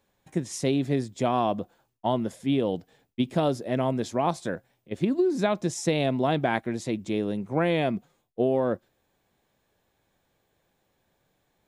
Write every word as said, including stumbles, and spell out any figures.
could save his job on the field because, and on this roster, if he loses out to Sam linebacker to say Jalen Graham or